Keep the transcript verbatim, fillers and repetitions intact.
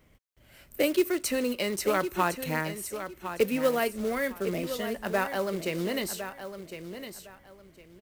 Thank you for tuning into our podcast. If you would like more information about L M J Ministries,